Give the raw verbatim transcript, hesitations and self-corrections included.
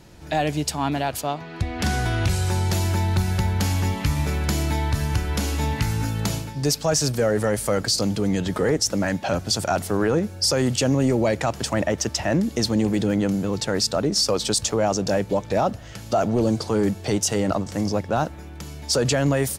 out of your time at A D F A. This place is very, very focused on doing your degree. It's the main purpose of A D F A, really. So you generally you'll wake up between eight to ten is when you'll be doing your military studies. So it's just two hours a day blocked out. That will include P T and other things like that. So generally